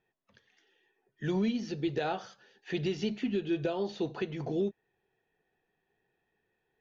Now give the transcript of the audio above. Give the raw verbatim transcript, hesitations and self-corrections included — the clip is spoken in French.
Louise Bédard fait des études de danse auprès du groupe